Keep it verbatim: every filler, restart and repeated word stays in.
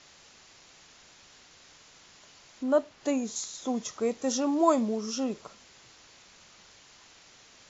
на ты сучка это же мой мужик